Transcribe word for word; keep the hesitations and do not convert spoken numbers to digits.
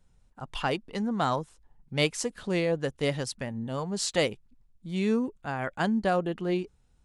A pipe in the mouth makes it clear that there has been no mistake. You are undoubtedly